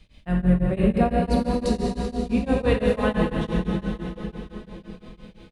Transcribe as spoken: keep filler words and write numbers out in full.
And when Benny Got His Wanted, you know where to find it.